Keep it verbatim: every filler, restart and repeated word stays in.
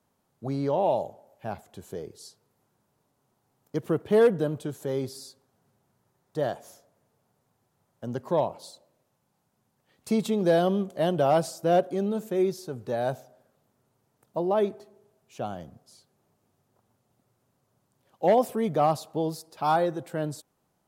we all have to face. It prepared them to face death and the cross, teaching them and us that in the face of death, a light shines. All three Gospels tie the trans-